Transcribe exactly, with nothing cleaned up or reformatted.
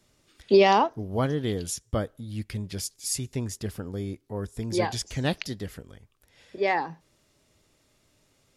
Yeah. What it is, but you can just see things differently, or things yes. are just connected differently. Yeah.